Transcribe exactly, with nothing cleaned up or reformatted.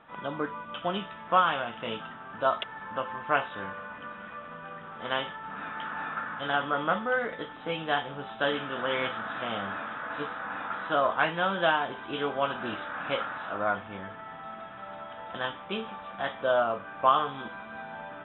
number twenty-five, I think, the the professor, and I and I remember it saying that it was studying the layers in sand. Just so I know that it's either one of these pits around here, and I think it's at the bottom